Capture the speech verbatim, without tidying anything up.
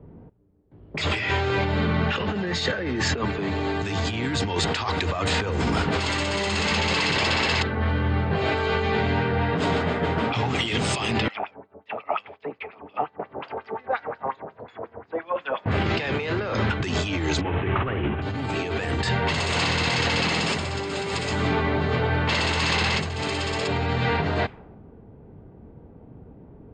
I want to show you something. The year's most talked about film. I want you to find her. Give me a look. The year's most acclaimed movie event.